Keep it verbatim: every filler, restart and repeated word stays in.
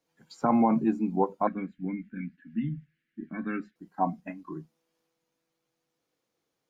If someone isn't what others want them to be, the others become angry.